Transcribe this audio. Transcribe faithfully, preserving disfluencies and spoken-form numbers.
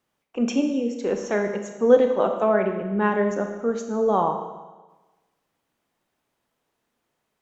continues to assert its political authority in matters of personal law.